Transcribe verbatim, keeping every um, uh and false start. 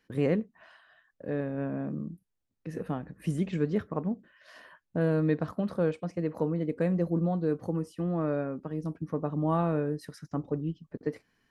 réel, euh, enfin physique, je veux dire, pardon. Euh, mais par contre, euh, je pense qu'il y a des promos, il y a des- quand même des roulements de promotion, euh, par exemple une fois par mois, euh, sur certains produits qui peut-être